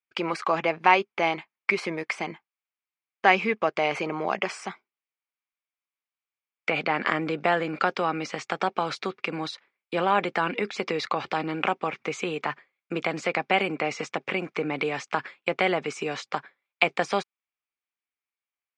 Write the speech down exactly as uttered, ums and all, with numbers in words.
tutkimuskohde väitteen, kysymyksen tai hypoteesin muodossa. Tehdään Andy Bellin katoamisesta tapaustutkimus ja laaditaan yksityiskohtainen raportti siitä, miten sekä perinteisestä printtimediasta ja televisiosta että sosiaalisesta